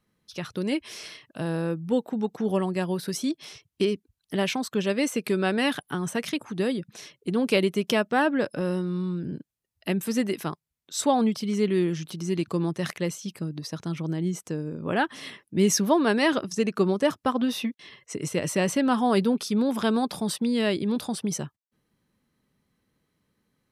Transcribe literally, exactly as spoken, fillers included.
qui cartonnait. Euh, beaucoup, beaucoup Roland Garros aussi. Et la chance que j'avais, c'est que ma mère a un sacré coup d'œil. Et donc, elle était capable... Euh, elle me faisait des... Enfin, soit on utilisait le, j'utilisais les commentaires classiques de certains journalistes, euh, voilà. Mais souvent, ma mère faisait les commentaires par-dessus. C'est, c'est, c'est assez marrant. Et donc, ils m'ont vraiment transmis, euh, ils m'ont transmis ça.